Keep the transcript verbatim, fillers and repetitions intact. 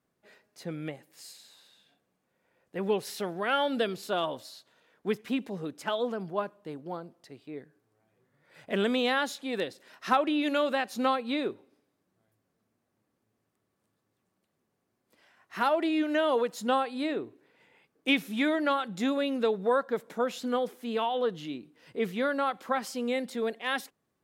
to myths. They will surround themselves with people who tell them what they want to hear. And let me ask you this. How do you know that's not you? How do you know it's not you? If you're not doing the work of personal theology, if you're not pressing into and asking